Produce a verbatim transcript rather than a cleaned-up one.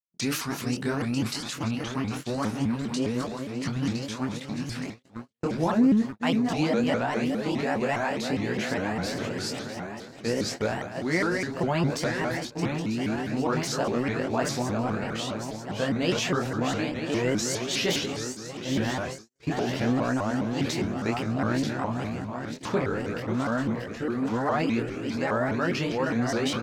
differently going into twenty twenty-four than you did coming into twenty twenty-three. The one idea that I think I would add to your tracklist is that we're going to have to be more accelerated lifelong learners. The nature of learning is shifting in that people can learn on YouTube, they can learn on Twitter, they can learn through a variety of these. There are emerging organizations